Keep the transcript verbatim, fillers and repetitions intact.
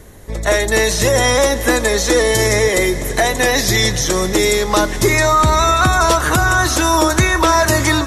انا جيت انا جيت انا جيت جوني مار